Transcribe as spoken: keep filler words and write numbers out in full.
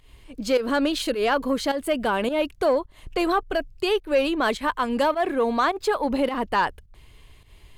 जेव्हा मी श्रेया घोषालचे गाणे ऐकतो तेव्हा प्रत्येक वेळी माझ्या अंगावर रोमांच उभे राहतात.